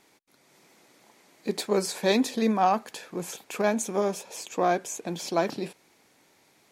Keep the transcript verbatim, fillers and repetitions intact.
It was faintly marked with transverse stripes and slightly